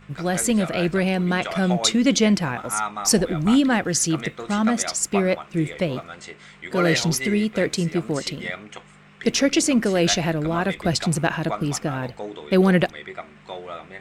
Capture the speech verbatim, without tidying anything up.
blessing of Abraham might come to the Gentiles, so that we might receive the promised Spirit through faith. Galatians three, thirteen through fourteen. The churches in Galatia had a lot of questions about how to please God. They wanted to